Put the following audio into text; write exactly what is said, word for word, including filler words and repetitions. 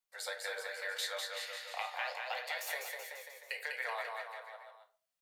Like this here, so I, I, I do think it could be on